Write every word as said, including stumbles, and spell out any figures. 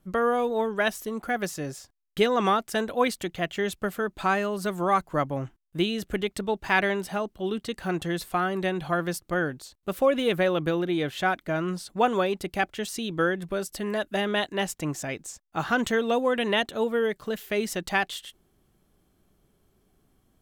burrow or rest in crevices. Guillemots and oyster catchers prefer piles of rock rubble. These predictable patterns help lutic hunters find and harvest birds. Before the availability of shotguns, one way to capture seabirds was to net them at nesting sites. A hunter lowered a net over a cliff face attached